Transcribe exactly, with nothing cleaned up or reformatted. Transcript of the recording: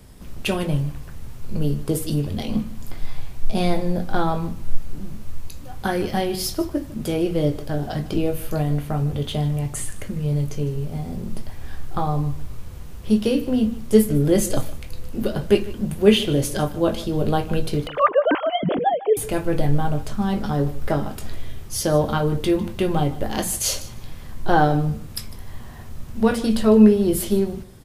joining me this evening. And um, I, I spoke with David, uh, a dear friend from the Gen X community, and um, he gave me this list of, a big wish list of what he would like me to do. Discover the amount of time I've got, so I would do, do my best. Um, what he told me is he